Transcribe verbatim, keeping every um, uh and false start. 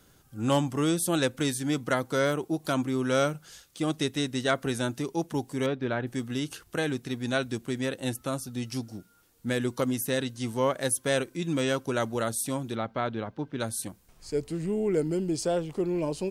Nombreux sont les présumés braqueurs ou cambrioleurs qui ont été déjà présentés au procureur de la République près le tribunal de première instance de Djougou. Mais le commissaire Djivor espère une meilleure collaboration de la part de la population. C'est toujours les mêmes messages que nous lançons.